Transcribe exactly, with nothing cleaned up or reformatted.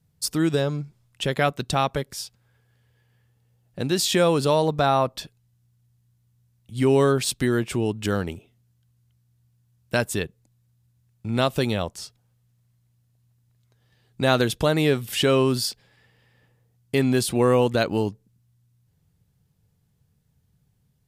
through them, check out the topics. And this show is all about your spiritual journey. That's it. Nothing else. Now, there's plenty of shows in this world that will